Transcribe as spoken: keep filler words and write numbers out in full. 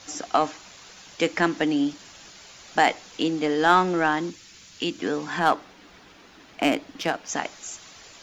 of the company, but in the long run, it will help at job sites.